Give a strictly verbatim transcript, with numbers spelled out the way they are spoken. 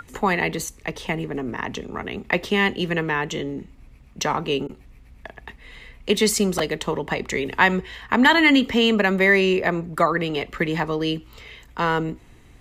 point, I just, I can't even imagine running. I can't even imagine jogging. It just seems like a total pipe dream. I'm, I'm not in any pain, but I'm very, I'm guarding it pretty heavily. Um,